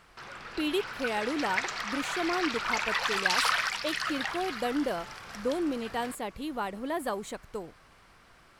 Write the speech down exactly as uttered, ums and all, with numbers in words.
पीडित खेळाडूला दृश्यमान दुखापत केल्यास एक किरकोळ दंड दोन मिनिटांसाठी वाढवला जाऊ शकतो.